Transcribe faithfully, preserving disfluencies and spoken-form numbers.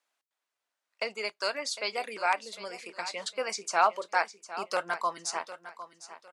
El director els feia arribar les modificacions que desitjava aportar, i torna a començar.